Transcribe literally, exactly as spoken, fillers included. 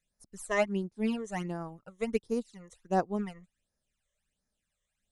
It's beside me dreams, I know, of vindications for that woman.